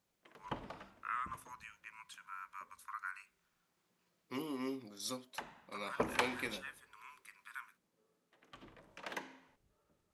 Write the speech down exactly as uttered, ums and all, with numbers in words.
انا فاضي وجه ماتش ب- ب- بتفرج عليه. امم بالظبط. طب انا هل حرفيا انا كده. شايف ان ممكن بيراميدز